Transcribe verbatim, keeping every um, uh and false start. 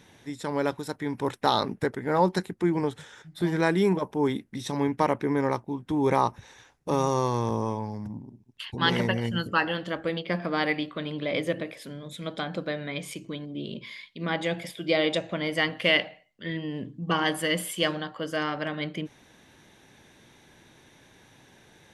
Diciamo è la cosa più importante, perché una volta che poi uno s- studia la lingua, poi diciamo impara più o meno la cultura, ehm, Ma anche perché se come... non sbaglio non te la puoi mica cavare lì con l'inglese perché son- non sono tanto ben messi, quindi immagino che studiare il giapponese anche in base sia una cosa veramente